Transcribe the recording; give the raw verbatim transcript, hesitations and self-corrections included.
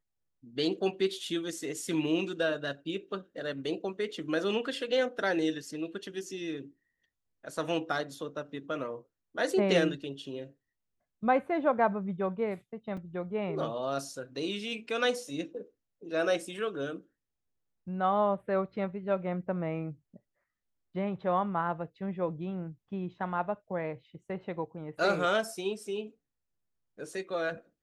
bem competitivo esse, esse mundo da, da pipa, era bem competitivo, mas eu nunca cheguei a entrar nele, assim, nunca tive esse, essa vontade de soltar pipa, não. Mas entendo Sei. quem tinha. Mas você jogava videogame? Você tinha videogame? Nossa, desde que eu nasci, já nasci jogando. Nossa, eu tinha videogame também. Gente, eu amava. Tinha um joguinho que chamava Crash. Você chegou a conhecer? Aham, sim, sim, eu sei qual é.